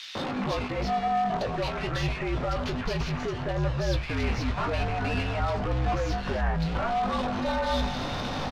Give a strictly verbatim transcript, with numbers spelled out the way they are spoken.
On this, a documentary about the twenty-fifth anniversary of his Grammy-winning album Graceland.